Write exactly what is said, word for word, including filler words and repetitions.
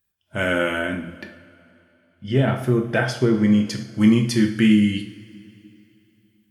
And yeah, I feel that's where we need to we need to be